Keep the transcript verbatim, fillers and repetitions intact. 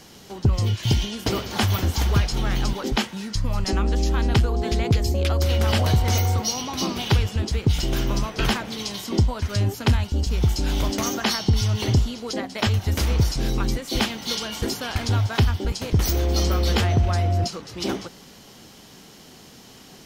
These lot just wanna swipe right and watch you porn, and I'm just trying to build a legacy. Okay, now what's the next? So more, my mum ain't raised no bitch. My mother had me in some corduroy and some Nike kicks. My father had me on the keyboard at the age of six. My sister influenced a certain love I have for hits. My brother likewise and hooked me up with